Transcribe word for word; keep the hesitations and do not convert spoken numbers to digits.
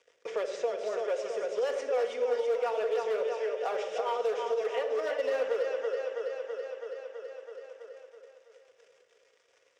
For us, so important for us. He says, blessed are you, O Lord God of Israel, our Father, forever and ever.